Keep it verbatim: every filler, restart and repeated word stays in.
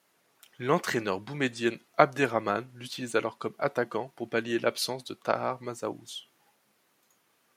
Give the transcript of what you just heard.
L'entraîneur Boumedienne Abderrahmane l'utilise alors comme attaquant pour pallier l'absence de Tahar Mazzaouz.